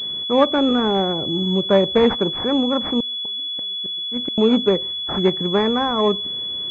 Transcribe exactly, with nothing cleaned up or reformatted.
Όταν α, μου τα επέστρεψε, μου έγραψε μια πολύ καλή κριτική και μου είπε συγκεκριμένα ότι